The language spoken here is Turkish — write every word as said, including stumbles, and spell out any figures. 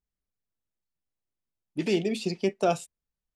Bir de yeni bir şirkette as